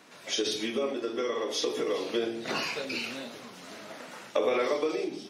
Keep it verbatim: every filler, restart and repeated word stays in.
שסביבה מדבר הרב סופר הרבה, אבל הרבנים